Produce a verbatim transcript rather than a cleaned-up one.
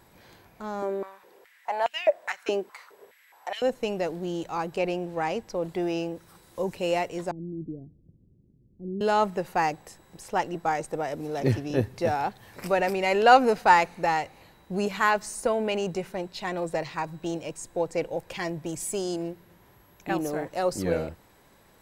Um, another, I think, another thing that we are getting right or doing okay at is our media. I love the fact, I'm slightly biased about Ebony Live T V, duh, but I mean, I love the fact that we have so many different channels that have been exported or can be seen you elsewhere. Know, elsewhere. Yeah.